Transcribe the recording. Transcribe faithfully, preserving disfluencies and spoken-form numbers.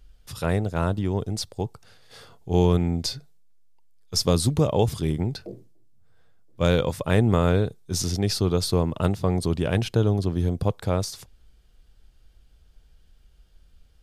Freien Radio Innsbruck. Und es war super aufregend, weil auf einmal ist es nicht so, dass du am Anfang so die Einstellung, so wie hier im Podcast,